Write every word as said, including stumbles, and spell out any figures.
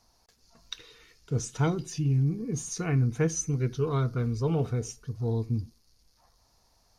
Das Tauziehen ist zu einem festen Ritual beim Sommerfest geworden.